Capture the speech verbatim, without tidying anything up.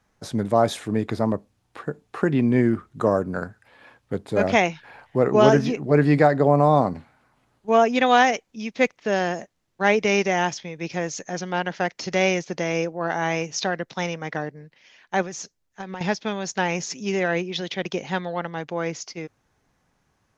some advice for me because I'm a pr pretty new gardener. But uh, okay. what well, what have you, you what have you got going on? Well, you know what? You picked the right day to ask me because, as a matter of fact, today is the day where I started planting my garden. I was uh, my husband was nice. Either I usually try to get him or one of my boys to